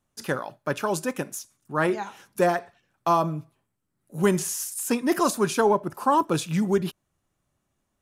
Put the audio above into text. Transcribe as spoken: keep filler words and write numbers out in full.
Carol by Charles Dickens, right? Yeah. That um, when Saint Nicholas would show up with Krampus, you would